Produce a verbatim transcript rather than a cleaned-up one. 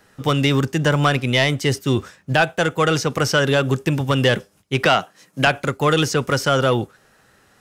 పొంది వృత్తి ధర్మానికి న్యాయం చేస్తూ డాక్టర్ కోడెల శివప్రసాద్గా గుర్తింపు పొందారు. ఇక డాక్టర్ కోడెల శివప్రసాదరావు